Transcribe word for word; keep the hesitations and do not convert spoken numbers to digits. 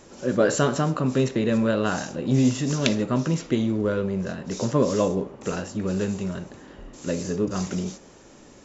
but some some companies pay them well lah like you you should know if the companies pay you well means ah they confirm got a lot of work plus you got learn thing one like it's a good company